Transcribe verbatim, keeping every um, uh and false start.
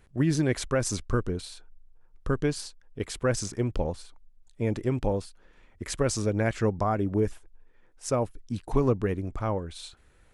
Reason expresses purpose, purpose expresses impulse, and impulse expresses a natural body with self-equilibrating powers.